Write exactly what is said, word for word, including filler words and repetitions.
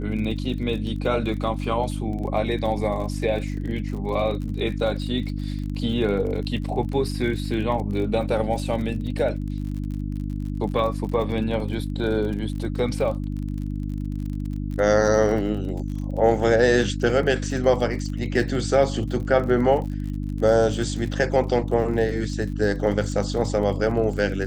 une équipe médicale de confiance ou aller dans un C H U, tu vois, étatique qui, euh, qui propose ce, ce genre de- d'intervention médicale. Faut pas, faut pas venir juste, euh, juste comme ça. Ben, en vrai, je te remercie de m'avoir expliqué tout ça, surtout calmement. Ben, je suis très content qu'on ait eu cette euh, conversation. Ça m'a vraiment ouvert les